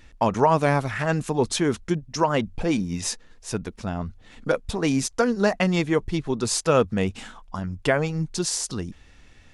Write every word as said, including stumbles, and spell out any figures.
"I'd rather have a handful or two of good dried peas," said the clown. "But please don't let any of your people disturb me. I'm going to sleep."